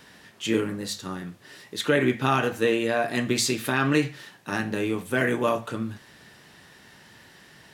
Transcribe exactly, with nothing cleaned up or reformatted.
during this time. It's great to be part of the uh, N B C family, and uh, you're very welcome.